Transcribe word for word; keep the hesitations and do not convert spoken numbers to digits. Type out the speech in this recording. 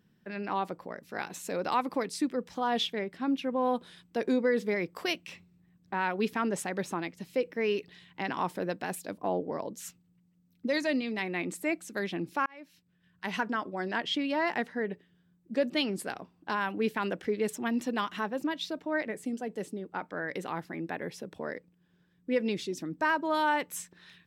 an Avocort for us. So the Avocort's super plush, very comfortable. The Uber is very quick. Uh, we found the Cybersonic to fit great and offer the best of all worlds. There's a new nine ninety-six version five. I have not worn that shoe yet. I've heard good things, though. Um, we found the previous one to not have as much support, and it seems like this new upper is offering better support. We have new shoes from Babolat.